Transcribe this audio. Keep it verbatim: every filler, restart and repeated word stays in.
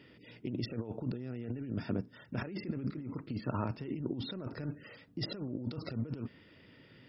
in isagoo ku dayanaya nabi maxamed naxariis nabadgelyo korkiisa ahaatee in uu sanadkan isagu uu dadka bedel